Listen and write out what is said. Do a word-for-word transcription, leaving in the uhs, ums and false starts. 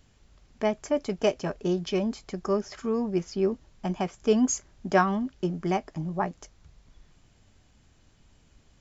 better to get your agent to go through with you and have things down in black and white